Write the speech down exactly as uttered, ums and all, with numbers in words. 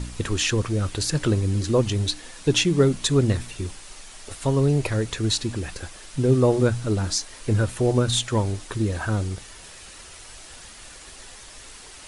It was shortly after settling in these lodgings that she wrote to a nephew the following characteristic letter, no longer, alas, in her former strong, clear hand.